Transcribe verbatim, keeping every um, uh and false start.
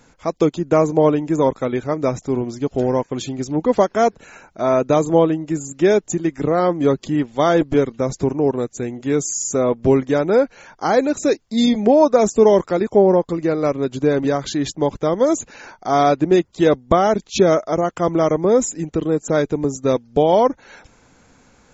hattoki dazmolingiz orqali ham dasturimizga qo'ng'iroq qilishingiz mumkin. Faqat dazmolingizga Telegram yoki Viber dasturini o'rnatsangiz bo'lgani. Ayniqsa Imo dasturi orqali qo'ng'iroq qilganlarni juda ham yaxshi eshitmoqdamiz. Demak, barcha raqamlarimiz internet saytimizda bor.